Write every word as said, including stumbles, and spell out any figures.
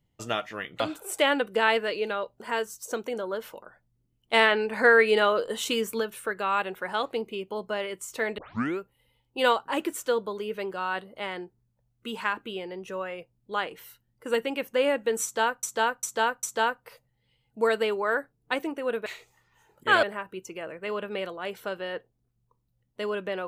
does not drink. Stand-up guy that, you know, has something to live for. And her, you know, she's lived for God and for helping people, but it's turned into, you know, I could still believe in God and be happy and enjoy life. Because I think if they had been stuck, stuck, stuck, stuck where they were, I think they would have been, yeah. been happy together. They would have made a life of it. They would have been okay.